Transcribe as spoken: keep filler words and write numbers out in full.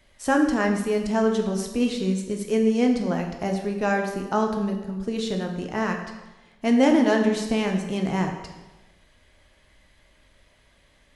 Sometimes the intelligible species is in the intellect as regards the ultimate completion of the act, and then it understands in act.